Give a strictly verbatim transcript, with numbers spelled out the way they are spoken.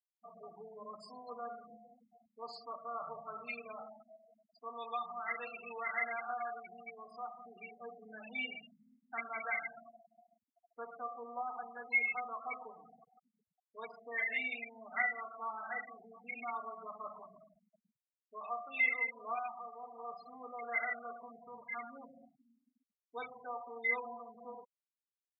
عبده ورسولا واصطفاه خليلا صلى الله عليه وعلى آله وصحبه أجمعين. أما بعد، فاتقوا الله الذي خلقكم واستعينوا على طاعته بما رزقكم وأطيعوا الله والرسول لعلكم ترحمون واتقوا يوما